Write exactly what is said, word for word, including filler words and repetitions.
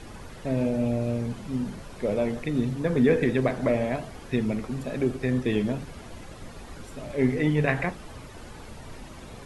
ờ, gọi là cái gì, nếu mà giới thiệu cho bạn bè á, thì mình cũng sẽ được thêm tiền á. Ừ, y như đa cấp.